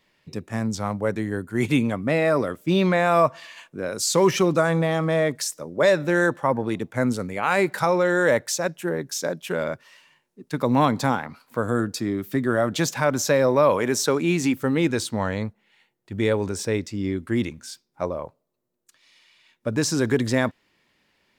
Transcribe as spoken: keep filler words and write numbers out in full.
It depends on whether you're greeting a male or female, the social dynamics, the weather, probably depends on the eye color, et cetera, et cetera. It took a long time for her to figure out just how to say hello. It is so easy for me this morning to be able to say to you, greetings, hello. But this is a good example